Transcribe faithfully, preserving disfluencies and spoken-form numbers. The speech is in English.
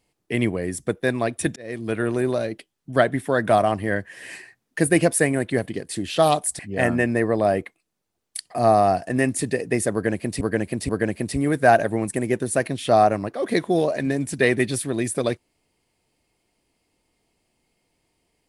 anyways. But then like today, literally like right before I got on here, because they kept saying like you have to get two shots, yeah. and then they were like, uh, and then today they said we're gonna continue, we're gonna continue, we're gonna continue with that. Everyone's gonna get their second shot. I'm like, okay, cool. And then today they just released their like